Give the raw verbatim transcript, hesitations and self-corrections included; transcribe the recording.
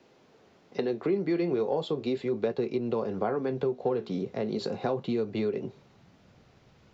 And a green building will also give you better indoor environmental quality and is a healthier building.